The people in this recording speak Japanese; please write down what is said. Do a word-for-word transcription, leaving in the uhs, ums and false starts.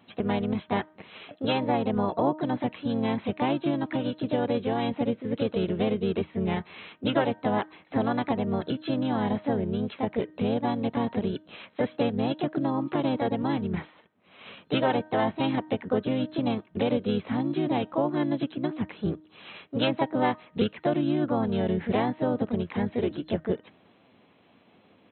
してまいりました。現在でも多くの作品が世界中の歌劇場で上演され続けているヴェルディですが、リゴレットはその中でもいち、にを争う人気作、定番レパートリー、そして名曲のオンパレードでもあります。リゴレットはせんはっぴゃくごじゅういちねん、ヴェルディさんじゅうだいこう半の時期の作品。原作はビクトル・ユーゴーによるフランス王族に関する戯曲。